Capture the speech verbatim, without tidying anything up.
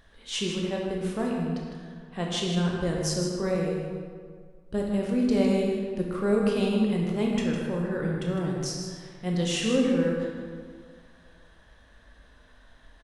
She would have been frightened had she not been so brave. But every day the crow came and thanked her for her endurance, and assured her